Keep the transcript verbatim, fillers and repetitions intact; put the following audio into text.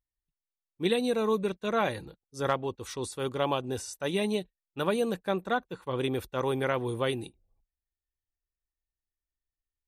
Миллионера Роберта Райана, заработавшего свое громадное состояние на военных контрактах во время Второй мировой войны.